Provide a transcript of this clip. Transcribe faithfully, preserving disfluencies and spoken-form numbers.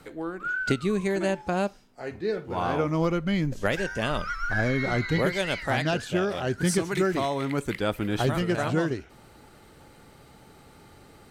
word. Did you hear that, Bob? I did, but wow. I don't know what it means. Write it down. I, I think we're going to practice. I'm not sure. I think it's dirty. Somebody call in with a definition. I think it's dirty.